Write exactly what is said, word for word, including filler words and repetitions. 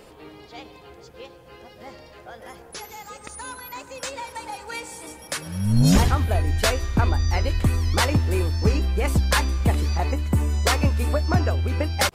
I'm Bloody J, I'm an addict. Molly, lean weed, yes, I got you habit. Dragon geek with Mundo, we've been